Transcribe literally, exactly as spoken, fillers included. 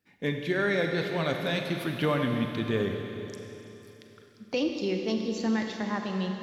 And Jerry, I just want to thank you for joining me today. Thank you. Thank you so much for having me.